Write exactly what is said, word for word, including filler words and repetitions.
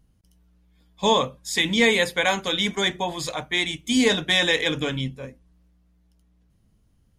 Ho, se niaj Esperanto-libroj povus aperi tiel bele eldonitaj!